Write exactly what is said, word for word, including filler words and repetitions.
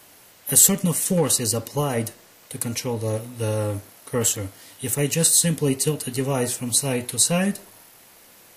a certain force is applied to control the, the cursor. If I just simply tilt the device from side to side,